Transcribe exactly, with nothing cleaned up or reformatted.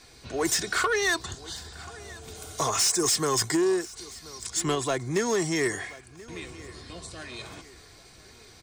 Boy to the crib. Oh, still smells good. Smells like new in here. Don't start it yet.